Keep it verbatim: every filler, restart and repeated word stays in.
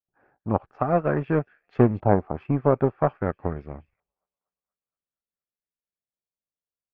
noch zahlreiche, zum Teil verschieferte Fachwerkhäuser.